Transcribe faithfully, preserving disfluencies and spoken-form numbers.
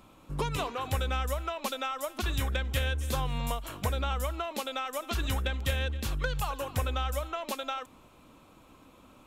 Come now, no money nah run, no money nah run for the youth them get some. Money nah run, no money nah run for the youth them get. Me ball out, money nah run, no money nah.